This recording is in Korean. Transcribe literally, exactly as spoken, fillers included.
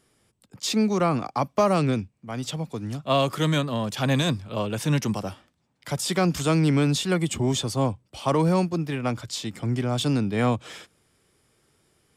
친구랑 아빠랑은 많이 쳐봤거든요. 아 그러면 어, 자네는 어, 레슨을 좀 받아. 같이 간 부장님은 실력이 좋으셔서 바로 회원분들이랑 같이 경기를 하셨는데요.